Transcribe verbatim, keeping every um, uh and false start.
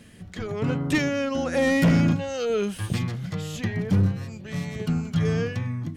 Gonna diddle anus, shit, and being gay.